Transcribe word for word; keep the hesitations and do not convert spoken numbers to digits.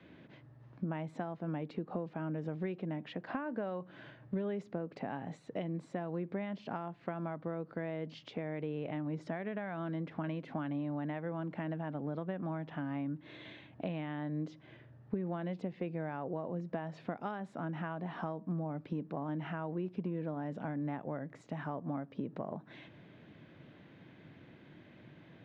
myself and my two co-founders of Reconnect Chicago really spoke to us. And so we branched off from our brokerage charity and we started our own in twenty twenty when everyone kind of had a little bit more time. And we wanted to figure out what was best for us on how to help more people and how we could utilize our networks to help more people.